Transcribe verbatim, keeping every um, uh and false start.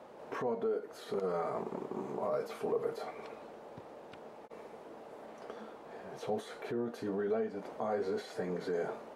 products, um, well, it's full of it. It's all security related ISIS things here.